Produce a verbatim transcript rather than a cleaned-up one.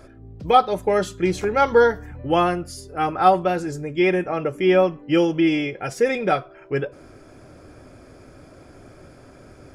But of course, please remember, once um, Albaz is negated on the field, you'll be a sitting duck with